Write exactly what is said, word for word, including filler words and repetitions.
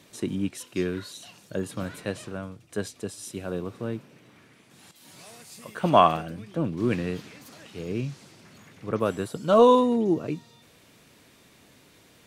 It's an E X Ghost. I just want to test them just just to see how they look like. Oh, come on, don't ruin it. Okay. What about this one? No, I